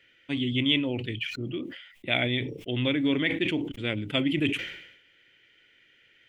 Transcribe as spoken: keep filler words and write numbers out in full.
yeni yeni ortaya çıkıyordu. Yani onları görmek de çok güzeldi. Tabii ki de çok